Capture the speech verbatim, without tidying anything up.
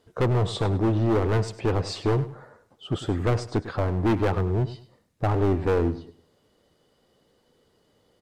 comme on sent bouillir l'inspiration sous ce vaste crâne dégarni par l'éveil.